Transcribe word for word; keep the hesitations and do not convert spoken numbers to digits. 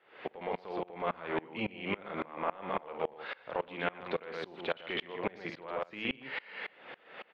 pomocou pomáhajú iným mamám alebo rodinám, ktoré sú v ťažkej životnej situácii.